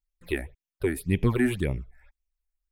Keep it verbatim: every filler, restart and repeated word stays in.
то есть не поврежден.